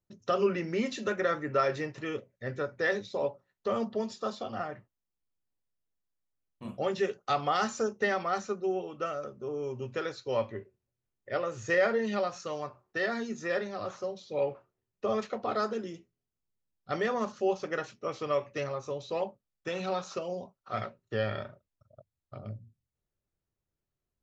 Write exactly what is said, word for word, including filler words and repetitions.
está no limite da gravidade entre, entre a Terra e o Sol. Então é um ponto estacionário. Hum. Onde a massa tem a massa do, da, do, do telescópio. Ela zera em relação à Terra e zera em relação ao Sol. Então ela fica parada ali. A mesma força gravitacional que tem em relação ao Sol tem em relação a, que é a,